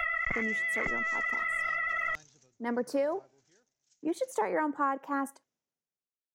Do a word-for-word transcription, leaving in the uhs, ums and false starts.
then you should start your own podcast. Number two, you should start your own podcast